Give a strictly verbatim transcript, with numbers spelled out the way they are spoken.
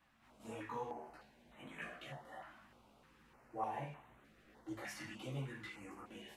They're gold, and you don't get them. Why? Because to be giving them to you would be to